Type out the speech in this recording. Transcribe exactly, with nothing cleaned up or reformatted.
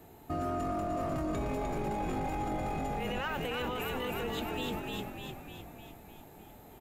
Vedevate che vostro C P